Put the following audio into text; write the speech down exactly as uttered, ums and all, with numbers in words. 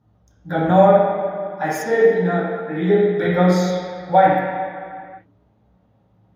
The North, I said in a real beggar's whine.